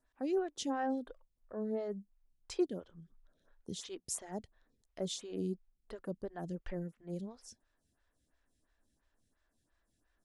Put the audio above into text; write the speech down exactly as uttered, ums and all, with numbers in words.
"Are you a child or a teetotum?" the sheep said, as she took up another pair of needles.